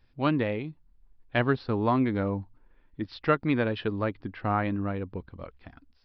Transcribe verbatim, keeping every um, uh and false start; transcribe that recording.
One day, ever so long ago, it struck me that I should like to try and write a book about cats.